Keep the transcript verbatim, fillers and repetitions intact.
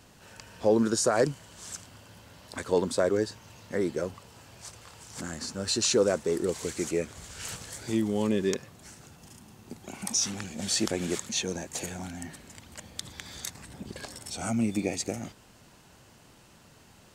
Hold them to the side. Like hold them sideways. There you go. Nice. Now let's just show that bait real quick again. He wanted it. Let's see, let me see if I can get show that tail in there. So how many of you guys got?